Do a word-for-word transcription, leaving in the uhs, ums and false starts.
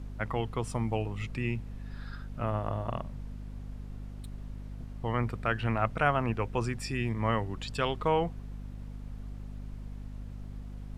nakoľko som bol vždy, uh, poviem to tak, že naprávaný do pozícií mojou učiteľkou,